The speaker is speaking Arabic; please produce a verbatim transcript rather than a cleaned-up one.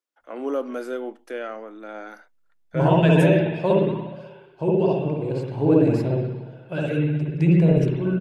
معمولة بمزاجه بتاع ولا؟ ما هو فاهم. مزاج حر. هو حر يا اسطى، هو اللي هيسوي. آه، انت دي انت بتقول